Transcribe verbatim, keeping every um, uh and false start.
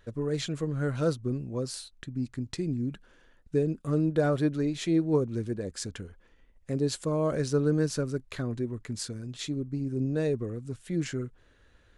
separation from her husband was to be continued, then undoubtedly she would live at Exeter, and as far as the limits of the county were concerned, she would be the neighbour of the future